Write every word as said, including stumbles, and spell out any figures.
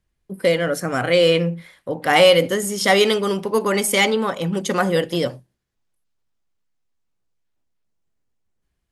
o los amarren o caer. Entonces, si ya vienen con un poco con ese ánimo, es mucho más divertido.